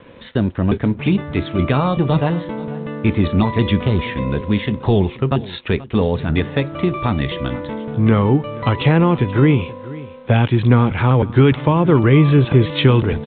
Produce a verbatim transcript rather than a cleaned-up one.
stem from a complete disregard of others. It is not education that we should call for, but strict laws and effective punishment. No, I cannot agree. That is not how a good father raises his children.